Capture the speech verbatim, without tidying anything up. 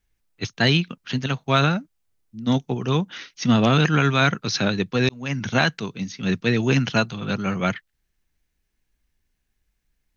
Está ahí frente a la jugada, no cobró, encima va a verlo al V A R, o sea, después de un buen rato, encima, después de buen rato va a verlo al V A R.